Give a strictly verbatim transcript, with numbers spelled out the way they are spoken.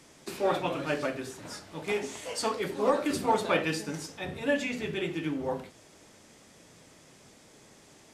Force multiplied by distance. Okay? So if work is force by distance and energy is the ability to do work,